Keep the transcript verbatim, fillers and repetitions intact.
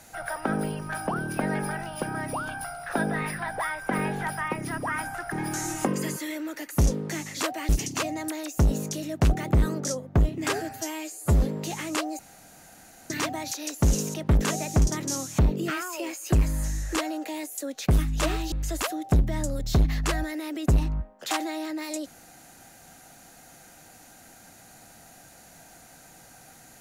Suka mami, mami, jalan money, money. Хлопай, хлопай, сай, шопай, шопай, сука. Сосу ему как сука, жопа, ты на мои сиськи. Люблю, когда он грубый. Нахуй твои суки, они не мои большие сиськи подходят на порнуху. Yes, yes, yes, маленькая сучка. Я сосу тебя лучше. Мама на беде, черная налить.